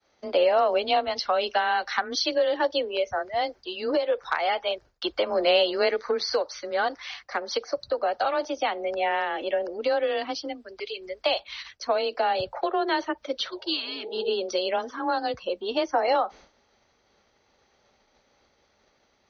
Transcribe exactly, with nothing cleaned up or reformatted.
인데요. 왜냐하면 저희가 감식을 하기 위해서는 유해를 봐야 되기 때문에 유해를 볼 수 없으면 감식 속도가 떨어지지 않느냐 이런 우려를 하시는 분들이 있는데 저희가 이 코로나 사태 초기에 미리 이제 이런 상황을 대비해서요.